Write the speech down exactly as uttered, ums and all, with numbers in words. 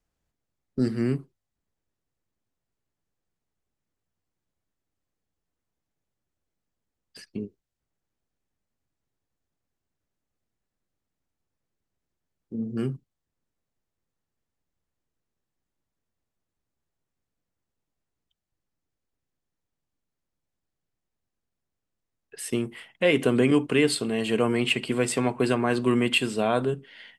Uhum. Sim. Uhum. Sim. É, e também o preço, né? Geralmente aqui vai ser uma coisa mais gourmetizada